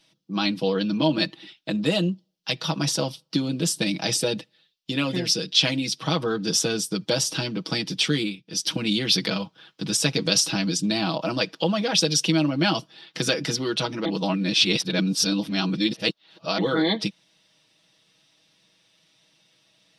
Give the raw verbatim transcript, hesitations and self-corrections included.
mindful or in the moment. And then I caught myself doing this thing. I said, you know, there's a Chinese proverb that says the best time to plant a tree is twenty years ago, but the second best time is now. And I'm like, oh my gosh, that just came out of my mouth. Cause I, cause we were talking about with on initiated uh, work